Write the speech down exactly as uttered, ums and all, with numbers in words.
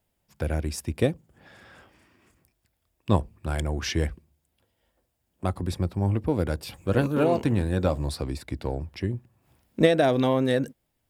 v teraristike. No, najnovšie. Ako by sme to mohli povedať? Re- relatívne nedávno sa vyskytol, či? Nedávno, ne-